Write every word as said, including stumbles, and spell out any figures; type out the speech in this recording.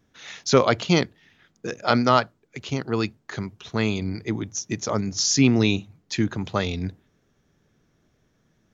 So I can't, I'm not, I can't really complain. It would, it's unseemly to complain